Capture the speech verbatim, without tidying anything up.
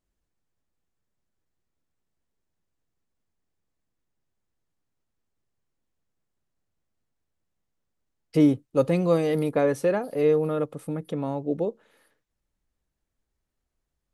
Sí, lo tengo en mi cabecera, es uno de los perfumes que más ocupo.